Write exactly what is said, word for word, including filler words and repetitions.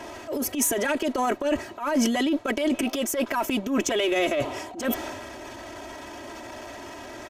उसकी सजा के तौर पर आज ललित पटेल क्रिकेट से काफी दूर चले गए हैं। जब